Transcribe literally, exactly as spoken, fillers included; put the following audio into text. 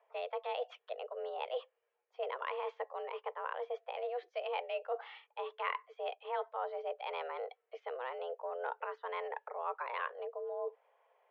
se ei tekee itsekin niin kuin mieli siinä vaiheessa, kun ehkä tavallisesti. Eli just siihen niin kuin, ehkä se helppous ja sitten enemmän semmoinen niin kuin rasvainen ruoka ja niin kuin muu